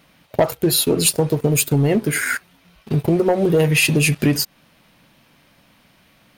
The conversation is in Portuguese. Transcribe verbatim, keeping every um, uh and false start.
Quatro pessoas estão tocando instrumentos, incluindo uma mulher vestida de preto.